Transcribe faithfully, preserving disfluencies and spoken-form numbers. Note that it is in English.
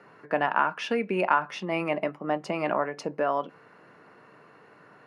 going to actually be actioning and implementing in order to build